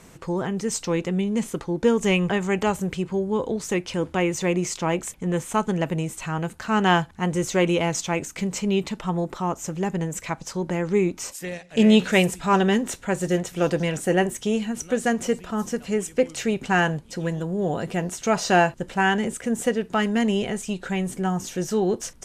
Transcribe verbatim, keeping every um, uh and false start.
and destroyed a municipal building. Over a dozen people were also killed by Israeli strikes in the southern Lebanese town of Kana, and Israeli airstrikes continued to pummel parts of Lebanon's capital, Beirut. In Ukraine's parliament, President Volodymyr Zelensky has presented part of his victory plan to win the war against Russia. The plan is considered by many as Ukraine's last resort